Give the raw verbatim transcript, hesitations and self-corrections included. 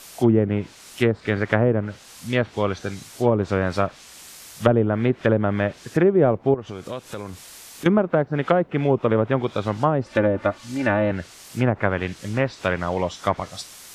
kujeni kesken sekä heidän miespuolisten puolisojensa välillä mittelemämme Trivial Pursuit-ottelun. Ymmärtääkseni kaikki muut olivat jonkun tason maistereita, minä en. Minä kävelin mestarina ulos kapakasta.